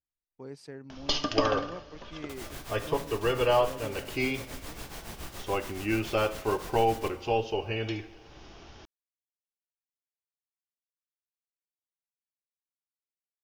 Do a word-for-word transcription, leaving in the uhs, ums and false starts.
puede ser muy where I took the rivet out and the key, so I can use that for a probe, but it's also handy